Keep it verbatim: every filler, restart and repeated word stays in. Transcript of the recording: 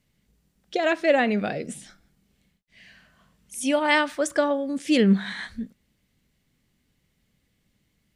Chiar Aferani vibes. Ziua aia a fost ca un film.